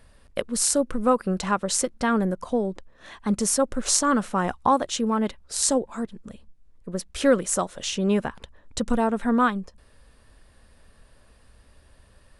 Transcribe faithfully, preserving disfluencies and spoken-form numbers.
It was so provoking to have her sit down in the cold, and to so personify all that she wanted so ardently. It was purely selfish, she knew that, to put out of her mind.